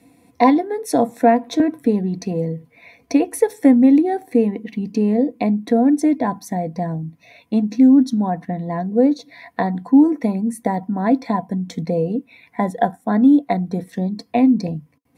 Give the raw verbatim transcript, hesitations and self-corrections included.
Elements of fractured fairy tale takes a familiar fairy tale and turns it upside down, includes modern language and cool things that might happen today, has a funny and different ending.